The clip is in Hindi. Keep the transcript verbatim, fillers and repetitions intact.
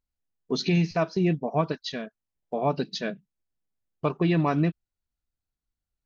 उसके हिसाब से ये बहुत अच्छा है, बहुत अच्छा है। पर कोई ये मानने